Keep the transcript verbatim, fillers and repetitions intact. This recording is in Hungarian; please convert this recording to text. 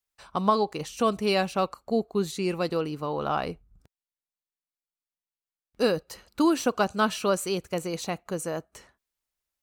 A magok és csonthéjasak, kókuszsír vagy olívaolaj. öt. Túl sokat nassolsz étkezések között.